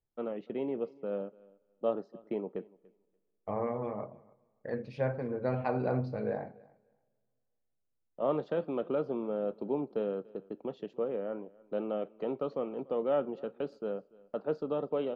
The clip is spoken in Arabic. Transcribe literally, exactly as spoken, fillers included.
انا عشريني بس آه، ظهر الستين وكده. اه، انت شايف ان ده الحل الامثل يعني؟ اه انا شايف انك لازم آه، تقوم ت- ت- تتمشى شويه يعني، لانك انت اصلا انت وقاعد مش هتحس، هتحس ظهرك وجع